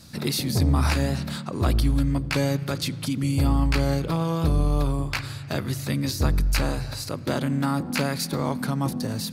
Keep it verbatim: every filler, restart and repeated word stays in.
Issues in my head, I like you in my bed, but you keep me on red. Oh, everything is like a test, I better not text or I'll come off desperate.